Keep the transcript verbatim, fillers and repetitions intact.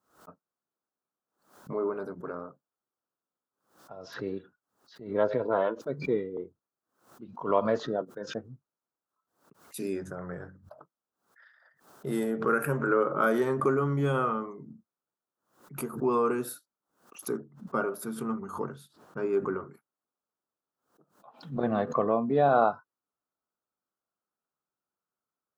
Muy buena temporada. Ah, sí, sí, gracias a él fue que vinculó a Messi al P S G. Sí, también. Y por ejemplo, allá en Colombia, ¿qué jugadores usted, para usted son los mejores ahí de Colombia? Bueno, de Colombia